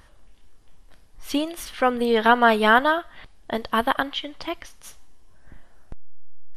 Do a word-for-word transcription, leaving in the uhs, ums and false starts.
Scenes from the Ramayana and other ancient texts.